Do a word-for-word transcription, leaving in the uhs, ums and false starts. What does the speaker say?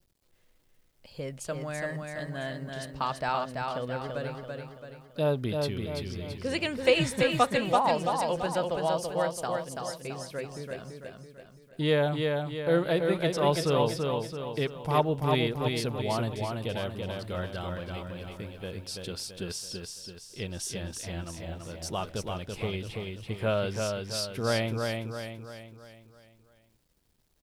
hid somewhere, hid somewhere and then, and then just popped out and out killed everybody. everybody. That'd be That'd too be easy. Because it can face the fucking walls. It just opens up the walls for itself and just phases right through them. Yeah, yeah, yeah. Or I think or it's I think also, it's also it probably, it probably Luxem wanted to wanted get everyone's guard down by making me think that it's just this, this, this innocent, innocent animal, animal that's locked up in a cage, cage because, because strength, strength